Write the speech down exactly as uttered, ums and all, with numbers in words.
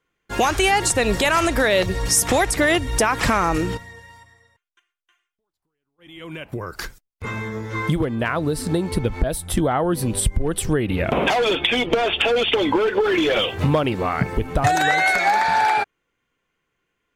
Want the edge? Then get on the grid. sports grid dot com. Radio Network. You are now listening to the best two hours in sports radio. How are the two best hosts on Grid Radio? Moneyline with Donnie Wright.